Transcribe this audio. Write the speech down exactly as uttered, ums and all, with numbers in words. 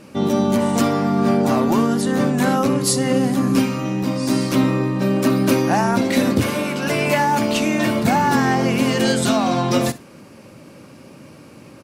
I wouldn't notice how completely occupied is all the